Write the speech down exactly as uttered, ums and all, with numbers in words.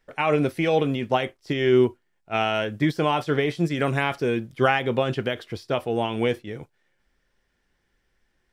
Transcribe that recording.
out in the field and you'd like to uh, do some observations, you don't have to drag a bunch of extra stuff along with you.